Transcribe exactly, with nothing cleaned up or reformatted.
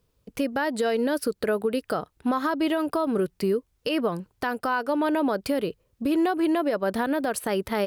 ଥିବା ଜୈନ ସୂତ୍ରଗୁଡ଼ିକ ମହାବୀରଙ୍କ ମୃତ୍ୟୁ ଏବଂ ତାଙ୍କ ଆଗମନ ମଧ୍ୟରେ ଭିନ୍ନ ଭିନ୍ନ ବ୍ୟବଧାନ ଦର୍ଶାଇଥାଏ ।